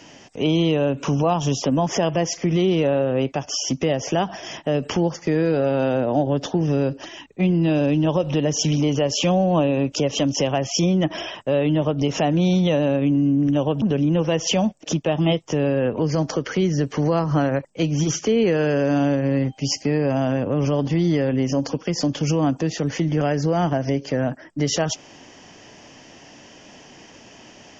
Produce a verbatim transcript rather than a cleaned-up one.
et euh, pouvoir justement faire basculer euh, et participer à cela euh, pour que euh, on retrouve une, une Europe de la civilisation euh, qui affirme ses racines, euh, une Europe des familles, euh, une, une Europe de l'innovation qui permette euh, aux entreprises de pouvoir euh, exister euh, puisque euh, aujourd'hui euh, les entreprises sont toujours un peu sur le fil du rasoir avec euh, des charges